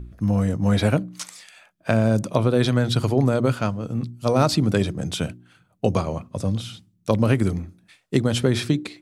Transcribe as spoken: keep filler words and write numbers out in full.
Mooi, mooi zeggen. Uh, als we deze mensen gevonden hebben, gaan we een relatie met deze mensen opbouwen. Althans, dat mag ik doen. Ik ben specifiek